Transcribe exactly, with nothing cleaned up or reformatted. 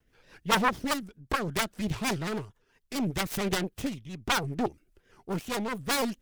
Jag har själv badat vid hallarna ända sedan en tidig barndom och känner väl